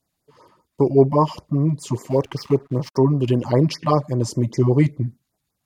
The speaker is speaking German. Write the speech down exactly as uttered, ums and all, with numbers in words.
Beobachten zu fortgeschrittener Stunde den Einschlag eines Meteoriten.